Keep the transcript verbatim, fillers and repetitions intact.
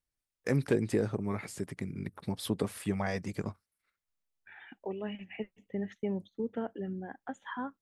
امتى انت اخر مرة حسيتك انك مبسوطة في يوم عادي كده؟ والله بحس نفسي مبسوطة لما أصحى